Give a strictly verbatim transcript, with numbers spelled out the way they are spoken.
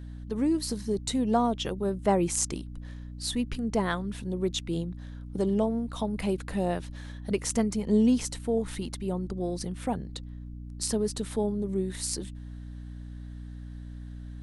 The roofs of the two larger were very steep, sweeping down from the ridge beam with a long concave curve and extending at least four feet beyond the walls in front, so as to form the roofs of